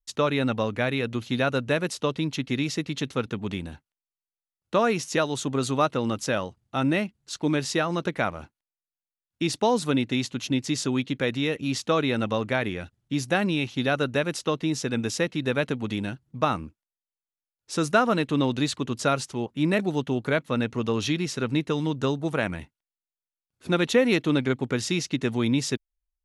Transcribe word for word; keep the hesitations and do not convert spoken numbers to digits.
История на България до хиляда деветстотин четиридесет и четвърта година. То е изцяло с образователна цел, а не с комерциална такава. Използваните източници са Уикипедия и История на България, издание хиляда деветстотин седемдесет и девета година, БАН. Създаването на Одриското царство и неговото укрепване продължили сравнително дълго време. В навечерието на гръко-персийските войни се